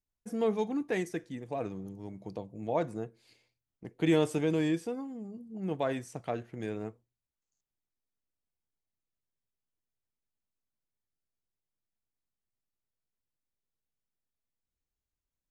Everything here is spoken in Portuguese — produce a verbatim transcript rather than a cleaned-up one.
no meu jogo não tem isso aqui. Claro, eu vou contar com mods, né? Criança vendo isso não, não vai sacar de primeira, né?